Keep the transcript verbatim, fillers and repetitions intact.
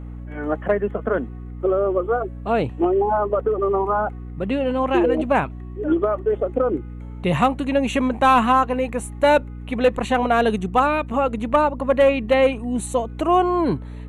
Makai tu Satron. Kalau Bazan. Oi. Mana baduk nora. Baduk nora nak jebab. Jebab tu Satron. Teh hang tu kinang isyam mentaha kani ke step ki boleh persang menala ke jebab, ha ke jebab kepada dai usok trun.